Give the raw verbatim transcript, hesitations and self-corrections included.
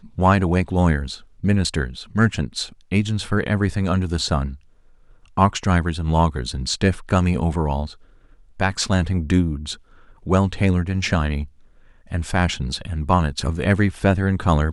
wide-awake lawyers, ministers, merchants, agents for everything under the sun, ox drivers and loggers in stiff, gummy overalls, back-slanting dudes, well-tailored and shiny, and fashions and bonnets of every feather and color